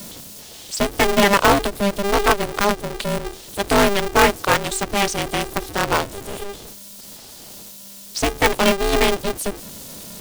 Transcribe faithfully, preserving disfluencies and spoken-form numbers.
Sitten vielä autokyyti Motavin kaupunkiin ja toinen paikkaan, jossa P C T kohtaa valtatie. Sitten oli viimein itse